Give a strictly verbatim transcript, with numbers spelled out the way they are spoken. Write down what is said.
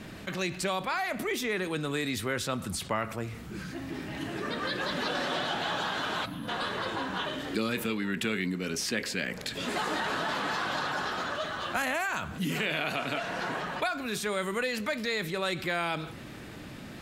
Sparkly top. I appreciate it when the ladies wear something sparkly. Oh, I thought we were talking about a sex act. I am. Yeah. Welcome to the show, everybody. It's a big day if you like, um...